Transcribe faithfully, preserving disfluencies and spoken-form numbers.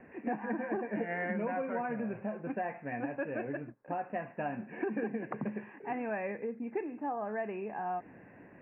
And nobody wanted to do the, the sax man. That's it. We're just podcast done. Anyway, if you couldn't tell already, uh,